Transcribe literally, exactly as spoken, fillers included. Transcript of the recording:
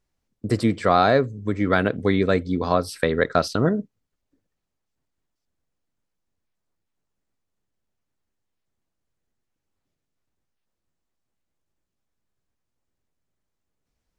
Did you drive? Would you rent it? Were you like U-Haul's favorite customer?